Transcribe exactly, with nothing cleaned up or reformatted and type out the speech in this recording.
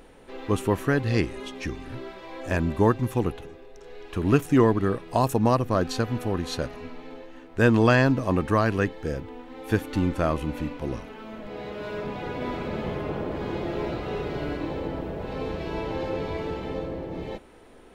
was for Fred Haise, Junior and Gordon Fullerton to lift the orbiter off a modified seven forty-seven, then land on a dry lake bed fifteen thousand feet below.